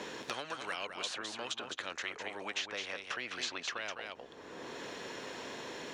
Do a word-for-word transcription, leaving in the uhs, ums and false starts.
The homeward route was through most of the country over which they had previously traveled.